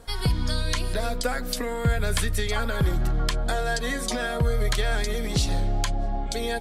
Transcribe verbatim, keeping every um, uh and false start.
That dark floor and I'm sitting underneath. All of this glare where we can't give me shit. Me